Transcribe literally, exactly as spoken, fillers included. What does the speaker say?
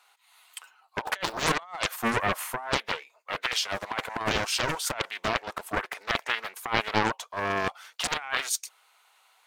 Okay, we're live for our Friday edition of the Mike and Mario Show. Excited to be back. Looking forward to connecting and finding out uh, you guys